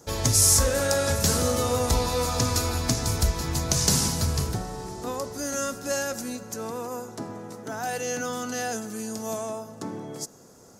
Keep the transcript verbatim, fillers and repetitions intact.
Serve the Lord. Open up every door, write it on every wall.